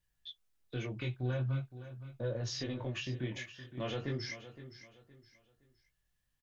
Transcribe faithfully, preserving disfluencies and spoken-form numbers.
Ou seja, o que é que leva a, a serem constituídos? Nós já temos